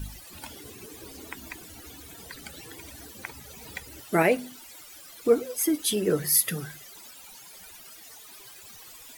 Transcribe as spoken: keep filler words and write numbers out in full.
Right? Where is a geostorm?